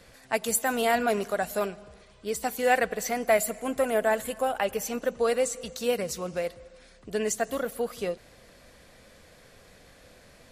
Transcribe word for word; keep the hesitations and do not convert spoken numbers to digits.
Aquí está mi alma y mi corazón, y esta ciudad representa ese punto neurálgico al que siempre puedes y quieres volver, donde está tu refugio,